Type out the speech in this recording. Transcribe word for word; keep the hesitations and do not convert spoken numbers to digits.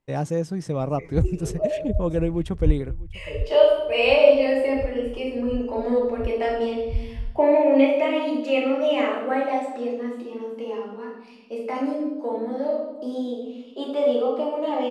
hace eso y se va rápido. Entonces, como que no hay mucho peligro. Yo sé, yo sé, pero es que es muy incómodo porque también como uno está ahí lleno de agua y las piernas llenas de agua, es tan incómodo y, y te digo que una vez